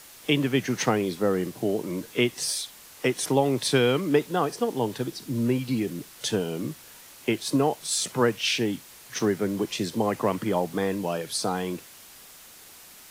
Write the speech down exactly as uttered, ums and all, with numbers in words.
individual training is very important. It's it's long term. No, it's not long term. It's medium term. It's not spreadsheet driven, which is my grumpy old man way of saying